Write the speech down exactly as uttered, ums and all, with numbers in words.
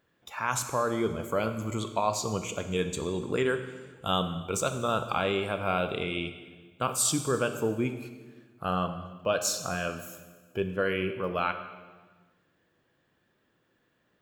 cast party with my friends, which was awesome, which I can get into a little bit later. Um, but aside from that, I have had a not super eventful week, um, but I have been very relaxed.